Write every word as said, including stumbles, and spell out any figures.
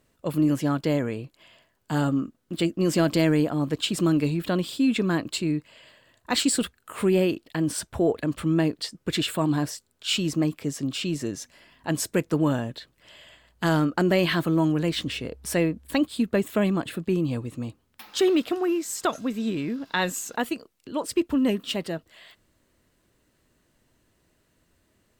of Neal's Yard Dairy. Um, Neal's Yard Dairy are the cheesemonger who've done a huge amount to actually sort of create and support and promote British farmhouse cheesemakers and cheeses and spread the word. Um, and they have a long relationship. So thank you both very much for being here with me. Jamie, can we start with you? As I think lots of people know cheddar.